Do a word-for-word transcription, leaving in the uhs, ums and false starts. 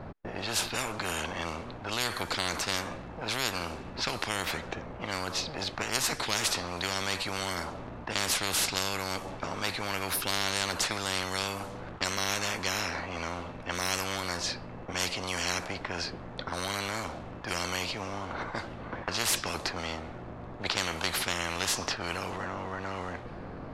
It just felt good, and the lyrical content was written so perfect. You know, it's it's, it's a question. Do I make you want to dance real slow? Do I make you want to go flying down a two-lane road? Am I that guy, you know? Am I the one that's making you happy? Because I want to know. Do I make you want? It just spoke to me and became a big fan, listened to it over and over and over.